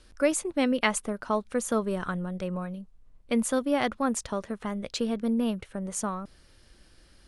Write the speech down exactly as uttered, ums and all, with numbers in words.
Grace and Mary Esther called for Sylvia on Monday morning, and Sylvia at once told her friend that she had been named from the song.